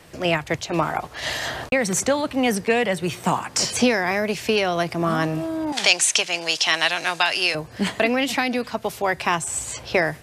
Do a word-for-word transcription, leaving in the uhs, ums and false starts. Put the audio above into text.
after tomorrow. Here's is still looking as good as we thought. It's here. I already feel like I'm on oh. Thanksgiving weekend. I don't know about you, but I'm going to try and do a couple forecasts here.